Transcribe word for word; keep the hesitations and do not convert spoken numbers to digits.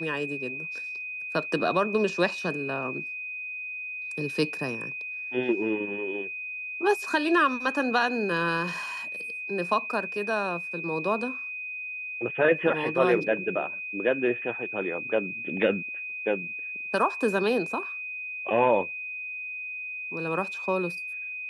عادي جدًا، فبتبقى برضه مش وحشة ال الفكرة يعني. إمم، إمم، إمم، إمم. بس خلّينا عامةً بقى ن نفكّر كده في الموضوع ده. بس أنا نفسي في أروح موضوع إيطاليا ال بجد بقى، بجد نفسي أروح إيطاليا بجد، بجد، بجد. أنت رُحت زمان صح؟ آه. والّا ما رُحتش خالص؟